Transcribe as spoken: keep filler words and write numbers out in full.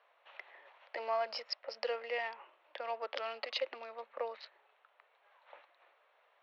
Ты молодец, поздравляю. Ты робот должен отвечать на мои вопросы.